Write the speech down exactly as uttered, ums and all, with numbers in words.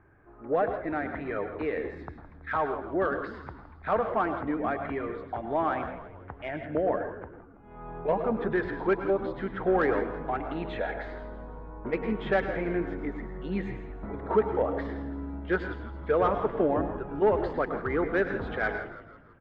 what an I P O is, how it works, how to find new I P Os online, and more. Welcome to this QuickBooks tutorial on eChecks. Making check payments is easy with QuickBooks. Just fill out the form that looks like a real business check